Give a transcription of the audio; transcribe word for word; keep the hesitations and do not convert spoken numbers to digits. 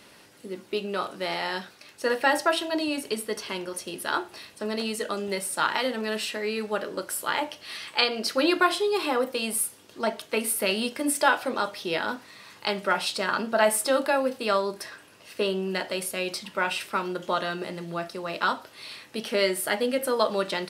There's a big knot there. So the first brush I'm going to use is the Tangle Teezer. So I'm going to use it on this side and I'm going to show you what it looks like. And when you're brushing your hair with these, like they say, you can start from up here and brush down, but I still go with the old thing that they say to brush from the bottom and then work your way up, because I think it's a lot more gentle